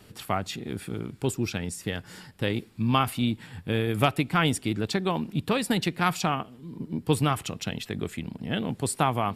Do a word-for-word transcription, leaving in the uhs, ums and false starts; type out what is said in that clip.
trwać w posłuszeństwie tej mafii watykańskiej. Dlaczego? I to jest najciekawsza poznawczo część tego filmu, nie? No, postawa